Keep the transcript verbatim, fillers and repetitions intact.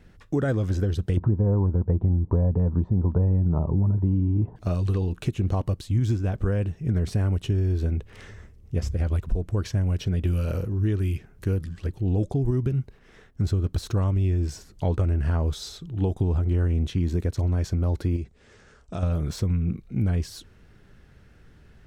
What I love is there's a bakery there where they're baking bread every single day, and uh, one of the uh, little kitchen pop-ups uses that bread in their sandwiches. And yes, they have like a pulled pork sandwich, and they do a really good like local Reuben. And so the pastrami is all done in-house, local Hungarian cheese that gets all nice and melty. Uh, some nice